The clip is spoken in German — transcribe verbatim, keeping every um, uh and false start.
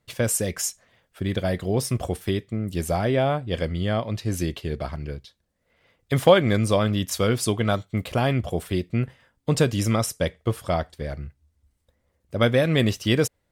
Vers sechs für die drei großen Propheten Jesaja, Jeremia und Hesekiel behandelt. Im Folgenden sollen die zwölf sogenannten kleinen Propheten unter diesem Aspekt befragt werden. Dabei werden wir nicht jedes